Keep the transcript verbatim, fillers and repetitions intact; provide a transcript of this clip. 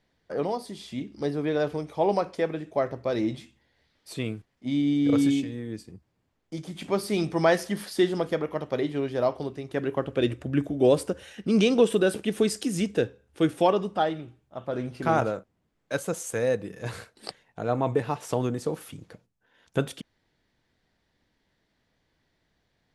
Eu não assisti, mas eu vi a galera falando que rola uma quebra de quarta parede. Sim, eu E, assisti, sim. e que, tipo assim, por mais que seja uma quebra de quarta parede, no geral, quando tem quebra de quarta parede, o público gosta. Ninguém gostou dessa porque foi esquisita. Foi fora do timing, aparentemente. Cara, essa série, ela é uma aberração do início ao fim, cara. Tanto que